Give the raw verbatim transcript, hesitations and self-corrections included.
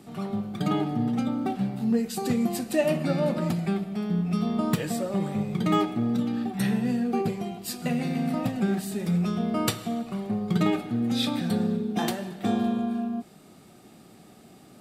Makes things to take away. It's alright. Everything's anything. She come and go.